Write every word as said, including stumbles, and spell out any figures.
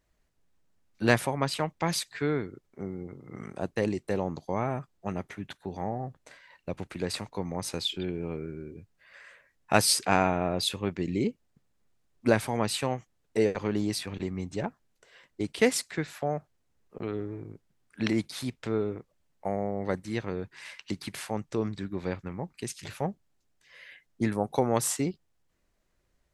L'information passe que euh, à tel et tel endroit, on n'a plus de courant, la population commence à se, euh, à, s- à se rebeller. L'information est relayée sur les médias. Et qu'est-ce que font euh, l'équipe, euh, on va dire, euh, l'équipe fantôme du gouvernement? Qu'est-ce qu'ils font? Ils vont commencer